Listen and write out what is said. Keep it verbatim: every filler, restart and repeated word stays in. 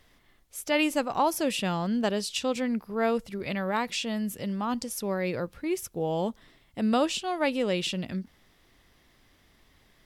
Studies have also shown that as children grow through interactions in Montessori or preschool, emotional regulation improves.